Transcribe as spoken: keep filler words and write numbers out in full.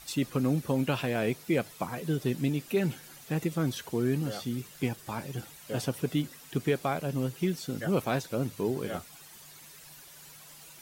sige, på nogle punkter har jeg ikke bearbejdet det, men igen, hvad er det for en skrøne at ja. sige bearbejdet? Ja. Altså fordi du bearbejder noget hele tiden. Ja. Nu har jeg faktisk lavet en bog, eller? Ja.